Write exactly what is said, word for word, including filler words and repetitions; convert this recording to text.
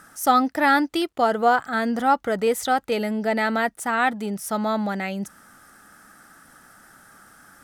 सङ्क्रान्ति पर्व आन्ध्र प्रदेश र तेलङ्गानामा चार दिनसम्म मनाइन्छ।